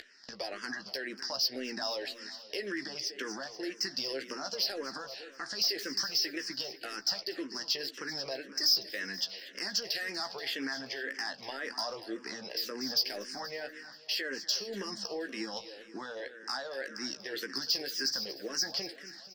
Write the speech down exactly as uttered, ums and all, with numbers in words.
about one hundred thirty plus million dollars in rebates directly to dealers, but others, however, are facing some pretty significant uh, technical glitches, putting them at a disadvantage. Andrew Tang, operation manager at My Auto Group in Salinas, California, shared a two-month ordeal where I, or the, there was a glitch in the system. It wasn't con